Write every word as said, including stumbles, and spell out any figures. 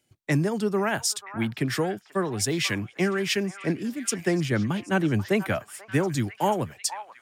And they'll do the rest. Weed control, fertilization, aeration, and even some things you might not even think of. They'll do all of it.